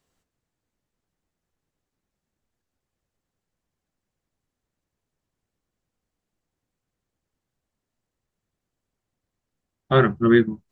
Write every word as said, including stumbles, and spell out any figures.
Claro, lo mismo.